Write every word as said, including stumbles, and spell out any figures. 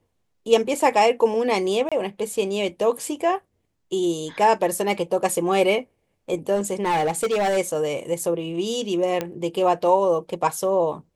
y empieza a caer como una nieve, una especie de nieve tóxica, y cada persona que toca se muere. Entonces, nada, la serie va de eso, de, de sobrevivir y ver de qué va todo, qué pasó